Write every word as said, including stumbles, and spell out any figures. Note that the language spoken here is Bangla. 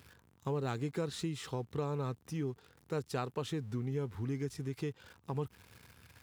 আমার আগেকার সেই সপ্রাণ আত্মীয় তার চারপাশের দুনিয়া ভুলে গেছে দেখে আমার